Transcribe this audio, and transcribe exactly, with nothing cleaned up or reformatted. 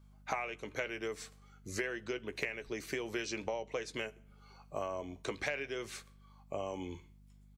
highly competitive, very good mechanically, field vision, ball placement, um, competitive, um,